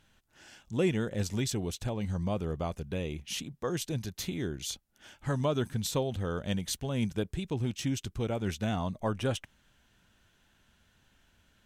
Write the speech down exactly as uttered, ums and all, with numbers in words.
Later, as Lisa was telling her mother about the day, she burst into tears. Her mother consoled her and explained that people who choose to put others down are just